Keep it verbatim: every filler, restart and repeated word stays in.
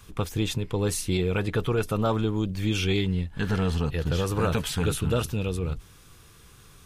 по встречной полосе, ради которой останавливают движение. Это разврат. Это разврат, это государственный разврат.